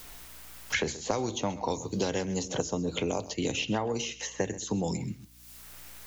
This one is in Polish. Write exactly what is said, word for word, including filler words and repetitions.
Przez cały ciąg owych daremnie straconych lat jaśniałeś w sercu moim.